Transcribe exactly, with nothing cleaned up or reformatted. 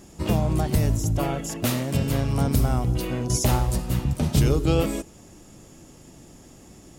Oh, my head starts spinning and my mouth turns sour. Sugar.